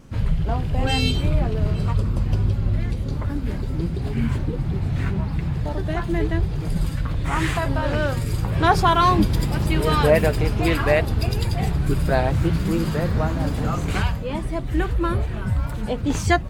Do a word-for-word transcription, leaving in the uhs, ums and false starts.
Lâu quen cái là no sarong. What you want? Bed, okay, twin bed. Good price. Twin bed, one hundred. Yes, have look, ma'am. A t-shirt.